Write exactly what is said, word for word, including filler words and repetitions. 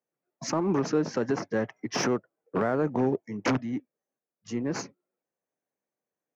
Some research suggests that it should rather go into the genus